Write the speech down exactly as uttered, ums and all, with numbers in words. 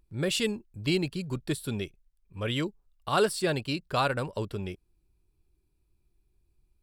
Machine దీనికి గుర్తిస్తుంది మరియు ఆలస్యానికి కారణం అవుతుంది.